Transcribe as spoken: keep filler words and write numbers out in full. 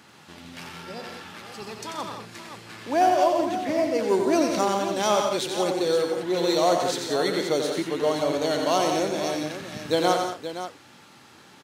Yep. So they're common. Well, over in Japan they were really common. Now at this point they really are disappearing because people are going over there and buying them, and they're not. They're not.